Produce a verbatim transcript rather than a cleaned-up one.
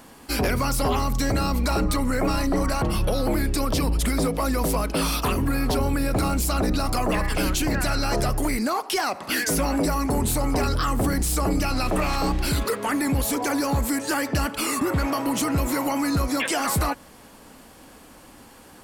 Ever so often I've got to remind you that oh, we touch you, squeeze up on your fat. And real Jamaican solid like a rock. Treat her like a queen, no cap. Some girl good, some girl average, some girl a crap. Grip on the muscle, girl, you have it like that. Remember, but you love you when we love you, can't stop.